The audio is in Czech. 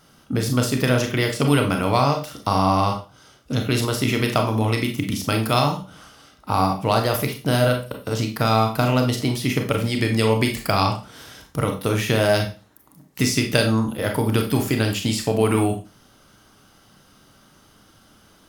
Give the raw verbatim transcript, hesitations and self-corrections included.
My jsme si teda řekli, jak se bude jmenovat a řekli jsme si, že by tam mohly být ty písmenka a Vláďa Fichtner říká, Karle, myslím si, že první by mělo být K, protože ty si ten, jako kdo tu finanční svobodu